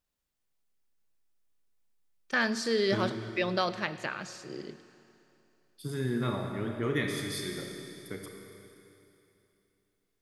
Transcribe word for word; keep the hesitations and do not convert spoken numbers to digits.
但是好像不用到太扎实。就是那种有有点湿湿的这种。